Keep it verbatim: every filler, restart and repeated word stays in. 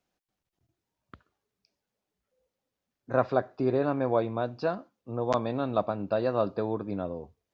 Reflectiré la meua imatge novament en la pantalla del teu ordinador.